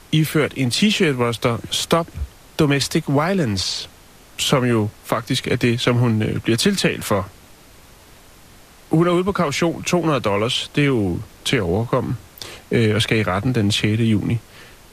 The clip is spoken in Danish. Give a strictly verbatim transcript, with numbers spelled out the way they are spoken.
iført en t-shirt, hvor der står Stop Domestic Violence, som jo faktisk er det, som hun øh, bliver tiltalt for. Hun er ude på kaution to hundrede dollars, det er jo til at overkomme, øh, og skal i retten den sjette juni.